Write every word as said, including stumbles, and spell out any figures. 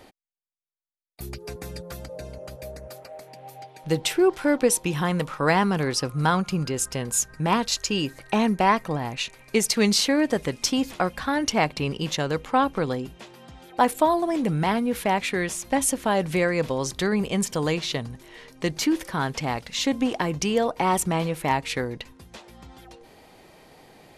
The true purpose behind the parameters of mounting distance, match teeth, and backlash is to ensure that the teeth are contacting each other properly. By following the manufacturer's specified variables during installation, the tooth contact should be ideal as manufactured.